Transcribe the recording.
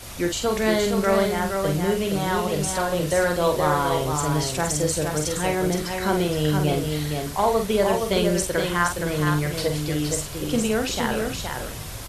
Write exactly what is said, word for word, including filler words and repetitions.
Your children, Your children growing up growing and moving up out and, and starting their adult lives, lives and the stresses, and the stresses of retirement, of retirement coming, coming and, and all of the other, all things, of the other that, things are happening that are happening in your fifties, it can be earth-shattering.